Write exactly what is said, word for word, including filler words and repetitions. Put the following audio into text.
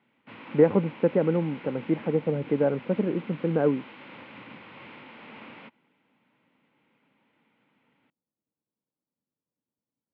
بياخد الستات يعملهم تماثيل حاجه شبه كده. انا مش فاكر اسم الفيلم قوي.